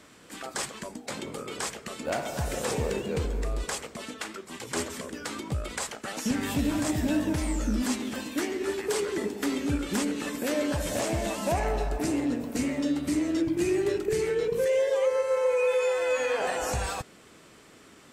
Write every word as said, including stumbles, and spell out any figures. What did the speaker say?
That's the way to do it.